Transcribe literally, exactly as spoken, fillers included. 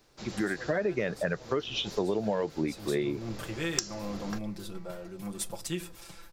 if you were to try it again and approach it just a little more obliquely. Dans le monde privé, dans, dans le monde, de, bah, le monde sportif,